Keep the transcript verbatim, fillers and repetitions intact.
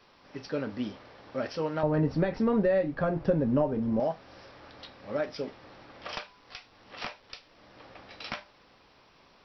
it's gonna be. Alright, so now when it's maximum there, you can't turn the knob anymore. Alright, so